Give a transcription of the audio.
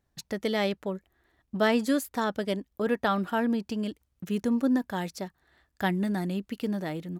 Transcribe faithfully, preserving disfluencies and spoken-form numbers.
നഷ്ടത്തിലായപ്പോൾ ബൈജൂസ് സ്ഥാപകൻ ഒരു ടൗൺഹാൾ മീറ്റിംഗിൽ വിതുമ്പുന്ന കാഴ്ച്ച കണ്ണ് നനയിപ്പിക്കുന്നതായിരുന്നു.